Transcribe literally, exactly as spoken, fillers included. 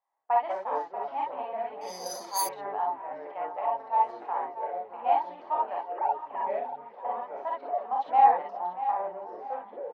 By this time, the campaign of the advertiser of Elmhurst against advertisers' crimes began to be talked of across the county, and was the subject of much merit on the part of the